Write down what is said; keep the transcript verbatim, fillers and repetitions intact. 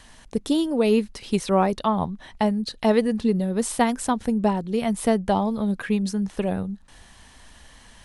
The king waved his right arm, and, evidently nervous, sank something badly and sat down on a crimson throne.